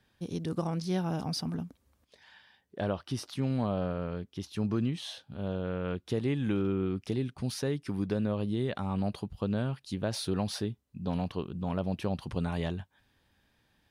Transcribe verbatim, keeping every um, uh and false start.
et de grandir ensemble. Alors, question, euh, question bonus, euh, quel est le, quel est le conseil que vous donneriez à un entrepreneur qui va se lancer dans, l'entre, dans l'aventure entrepreneuriale ?